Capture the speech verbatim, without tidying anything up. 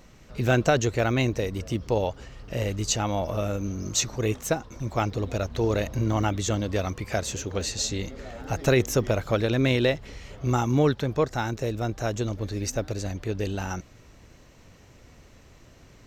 Il vantaggio chiaramente è di tipo eh, diciamo, ehm, sicurezza, in quanto l'operatore non ha bisogno di arrampicarsi su qualsiasi attrezzo per raccogliere le mele, ma molto importante è il vantaggio da un punto di vista per esempio della